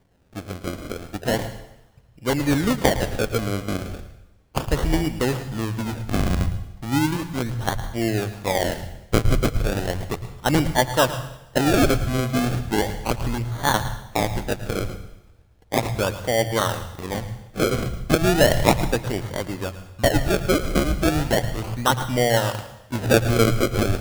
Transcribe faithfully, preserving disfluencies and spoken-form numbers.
Because when you look at a certain movie, especially those movies really impactful for I mean, of course, a lot of movies will actually have architecture as the foreground, you know. Maybe the architecture is everywhere. But it's just something that is much more